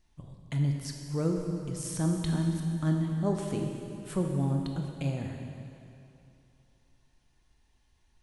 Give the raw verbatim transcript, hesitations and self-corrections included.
and its growth is sometimes unhealthy for want of air.